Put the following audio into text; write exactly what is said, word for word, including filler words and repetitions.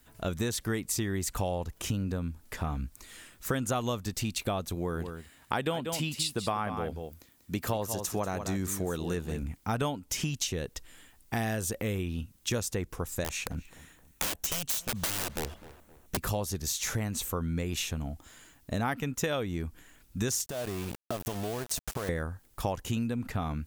of this great series called Kingdom Come. Friends, I love to teach God's Word. Word. I, don't I don't teach, teach the Bible, the Bible because, because it's, it's what, what I do, I do for a living. living. I don't teach it as a just a profession. I teach the Bible because it is transformational. And I can tell you, this study of the Lord's Prayer called Kingdom Come